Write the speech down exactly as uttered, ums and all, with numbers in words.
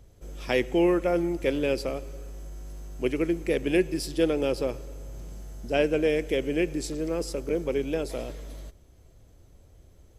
हायकोर्टान केल्लें आसा. म्हजे कडेन कॅबिनेट डिसिजन हांगा आसा. जाय जाल्यार कॅबिनेट डिसिजनां सगळें बरयल्लें आसा.